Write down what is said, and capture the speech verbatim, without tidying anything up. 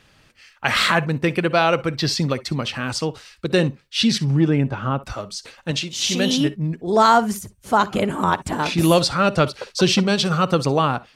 I had been thinking about it, but it just seemed like too much hassle. But then she's really into hot tubs. And she, she, she mentioned it. loves fucking hot tubs. She loves hot tubs. So she mentioned hot tubs a lot.